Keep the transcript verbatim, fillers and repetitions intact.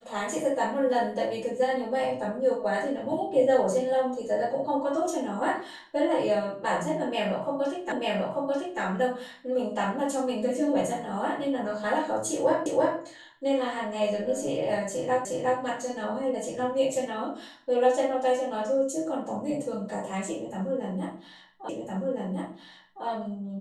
Tháng chị sẽ tắm một lần, tại vì thực ra nếu mà em tắm nhiều quá thì nó hút cái dầu ở trên lông thì thật ra cũng không có tốt cho nó á. Với lại, ờ, bản chất là mèo nó không có thích tắm mèo nó không có thích tắm đâu, mình tắm là cho mình thôi chứ không phải cho nó á, nên là nó khá là khó chịu á chịu á. Nên là hàng ngày giống như chị, ờ, chị lau chị lau mặt cho nó hay là chị lau miệng cho nó, rồi lau chân lau tay cho nó thôi, chứ còn tắm thì thường cả tháng chị phải tắm một lần á, chị phải tắm một lần á. Ờm